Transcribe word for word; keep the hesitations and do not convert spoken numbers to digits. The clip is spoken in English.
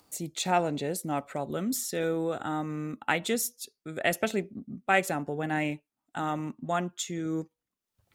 see challenges, not problems. So um, I just, especially by example, when I um, want to